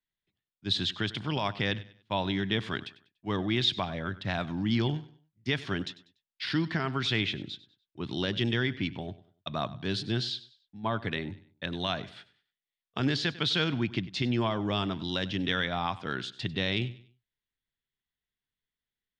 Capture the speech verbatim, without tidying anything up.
This is Christopher Lochhead, Follow Your Different, where we aspire to have real, different, true conversations with legendary people about business, marketing, and life. On this episode, we continue our run of legendary authors. Today,